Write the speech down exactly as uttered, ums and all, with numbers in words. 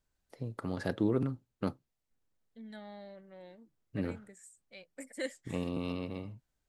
Sí, como Saturno. No, No, no, te no. rindes. Eh. Eh,